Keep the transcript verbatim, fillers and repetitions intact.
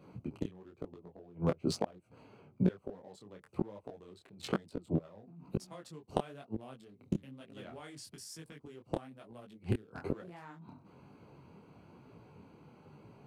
in order to live a holy and righteous life. Therefore, also like threw off all those constraints as well. It's hard to apply that logic, and like, like yeah. why are you specifically applying that logic here? Correct. Yeah.